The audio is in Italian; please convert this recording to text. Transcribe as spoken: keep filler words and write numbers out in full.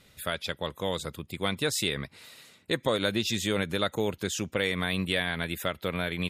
faccia qualcosa tutti quanti assieme. E poi la decisione della Corte Suprema indiana di far tornare in